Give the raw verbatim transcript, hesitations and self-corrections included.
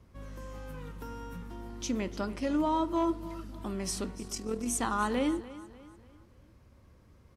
Ci metto anche l'uovo, ho messo il pizzico di sale